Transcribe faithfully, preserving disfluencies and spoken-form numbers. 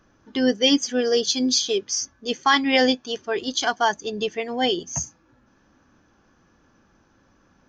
Do these relationships define reality for each of us in different ways?